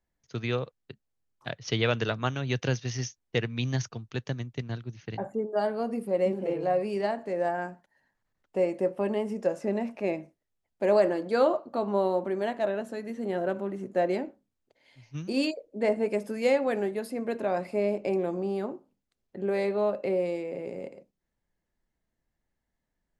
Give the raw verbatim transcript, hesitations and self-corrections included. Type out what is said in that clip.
estudio eh, se llevan de la mano y otras veces terminas completamente en algo diferente. Haciendo algo diferente. La vida te da, te, te pone en situaciones que... Pero bueno, yo como primera carrera soy diseñadora publicitaria Ujú. y desde que estudié, bueno, yo siempre trabajé en lo mío. Luego, eh,